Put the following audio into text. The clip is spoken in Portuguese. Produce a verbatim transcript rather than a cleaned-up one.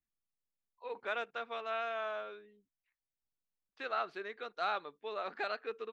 O cara tava lá, sei lá, não sei nem cantar, mas pô, lá, o cara cantando